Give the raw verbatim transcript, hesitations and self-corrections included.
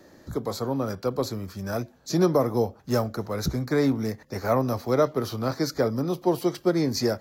que pasaron a la etapa semifinal. Sin embargo, y aunque parezca increíble, dejaron afuera personajes que al menos por su experiencia